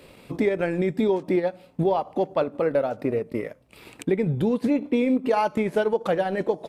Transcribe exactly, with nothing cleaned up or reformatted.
होती है, रणनीति होती है, वो आपको पल पल डराती रहती है। लेकिन दूसरी टीम क्या थी सर, वो खजाने को